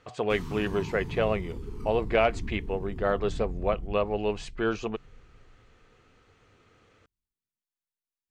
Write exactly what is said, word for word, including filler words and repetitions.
apostolic believers by telling you, all of God's people, regardless of what level of spiritual